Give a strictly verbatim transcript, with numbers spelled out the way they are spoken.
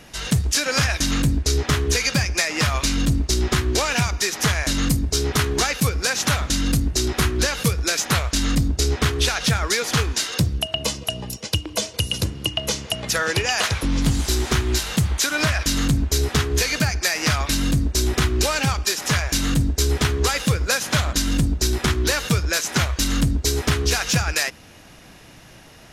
To the left, take it back now, y'all. One hop this time. Right foot, let's stomp. Left foot, let's stomp. Cha-cha, real smooth. Turn it out. To the left, take it back now, y'all. One hop this time. Right foot, let's stomp. Left foot, let's stomp. Cha-cha now.